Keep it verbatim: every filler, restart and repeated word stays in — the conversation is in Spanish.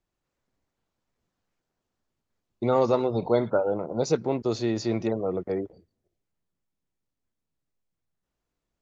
Y no nos damos ni cuenta. Bueno, en ese punto sí, sí entiendo lo que dices.